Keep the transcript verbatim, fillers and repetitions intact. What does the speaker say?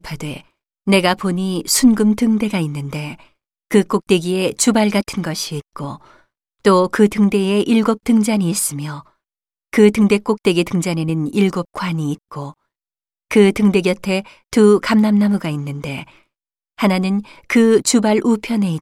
대답하되 내가 보니 순금 등대가 있는데 그 꼭대기에 주발 같은 것이 있고 또 그 등대에 일곱 등잔이 있으며 그 등대 꼭대기 등잔에는 일곱 관이 있고 그 등대 곁에 두 감람나무가 있는데 하나는 그 주발 우편에